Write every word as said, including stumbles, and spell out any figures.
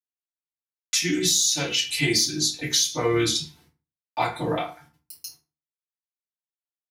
Two such cases exposed baccarat.